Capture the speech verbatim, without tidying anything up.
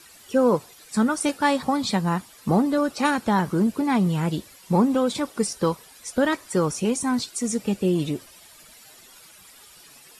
今日、その世界本社がモンローチャーター軍区内にあり、モンローショックスとストラッツを生産し続けている。